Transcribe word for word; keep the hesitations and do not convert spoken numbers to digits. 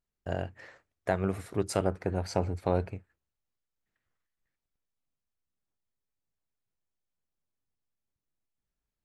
آه، تعمله في فروت سالاد كده، في سلطة فواكه.